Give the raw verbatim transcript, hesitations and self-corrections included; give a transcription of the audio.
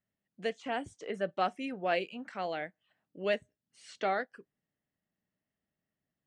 The chest is a buffy white in color with stark